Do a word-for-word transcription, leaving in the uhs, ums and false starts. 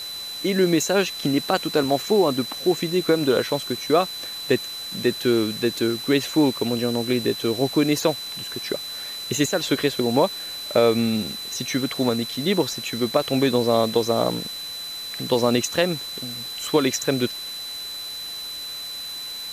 Et le message qui n'est pas totalement faux, hein, de profiter quand même de la chance que tu as, d'être d'être euh, d'être grateful, comme on dit en anglais, d'être reconnaissant de ce que tu as. Et c'est ça le secret selon moi. Euh, si tu veux trouver un équilibre, si tu veux pas tomber dans un dans un dans un extrême, soit l'extrême de